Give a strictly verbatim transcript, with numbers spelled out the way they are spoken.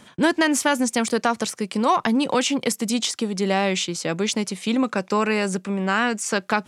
Ну, это, наверное, связано с тем, что это авторское кино. Они очень эстетически выделяющиеся. Обычно эти фильмы, которые запоминаются как